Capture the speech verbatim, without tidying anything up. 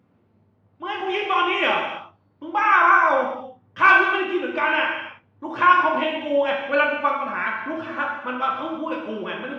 มึงให้กูยิ้มตอนนี้เหรอมึงบ้าเปล่าข้าวมึงไม่ได้กินเหมือนกันอ่ะลูกค้าคอมเพลนกูไงเวลากูฟังปัญหาลูกค้ามันมาเพิ่งพูดกับกูไง